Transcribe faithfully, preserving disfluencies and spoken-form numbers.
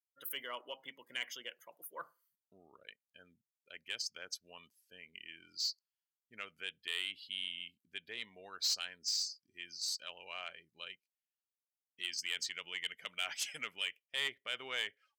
to figure out what people can actually get in trouble for. Right. And I guess that's one thing is, you know, the day he, the day Moore signs his L O I, like, is the N C double A going to come knocking of like, hey, by the way,